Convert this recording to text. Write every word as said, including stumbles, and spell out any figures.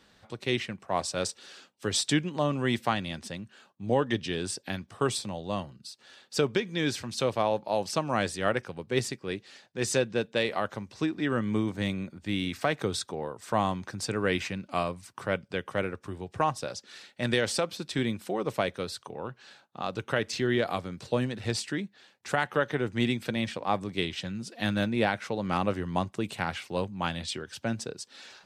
application process for student loan refinancing, mortgages, and personal loans. So big news from SoFi. I'll, I'll summarize the article, but basically they said that they are completely removing the FICO score from consideration of credit, their credit approval process. And they are substituting for the FICO score uh, the criteria of employment history, track record of meeting financial obligations, and then the actual amount of your monthly cash flow minus your expenses.